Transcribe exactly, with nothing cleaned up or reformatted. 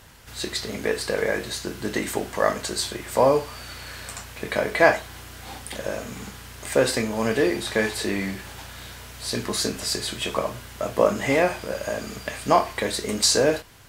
sixteen bit stereo, just the, the default parameters for your file. Click OK. Um, first thing we want to do is go to Simple Synthesis, which I've got a button here, but um, if not, go to Insert,